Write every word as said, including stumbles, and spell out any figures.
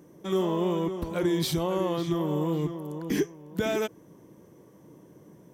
پریشان و در